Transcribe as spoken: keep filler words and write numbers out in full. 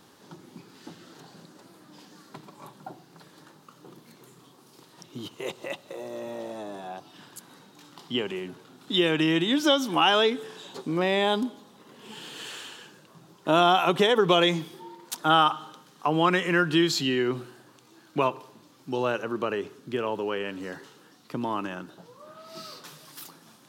Yeah. Yo, dude. Yo, dude. You're so smiley, man. Uh, okay, everybody. Uh, I want to introduce you. Well, we'll let everybody get all the way in here. Come on in.